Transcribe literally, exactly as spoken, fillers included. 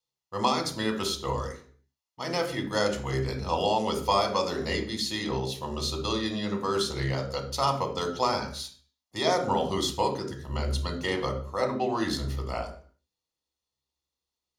reminds me of a story. My nephew graduated along with five other Navy SEALs from a civilian university at the top of their class. The admiral who spoke at the commencement gave a credible reason for that.